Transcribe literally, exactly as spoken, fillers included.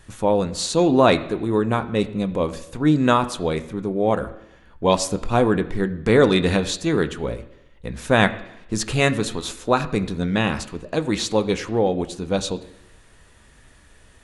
fallen so light that we were not making above three knots' way through the water, whilst the pirate appeared barely to have steerage way. In fact, his canvas was flapping to the mast with every sluggish roll which the vessel